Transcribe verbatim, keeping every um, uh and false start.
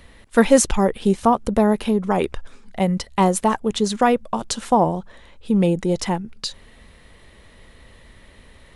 For his part, he thought the barricade ripe, and as that which is ripe ought to fall, he made the attempt.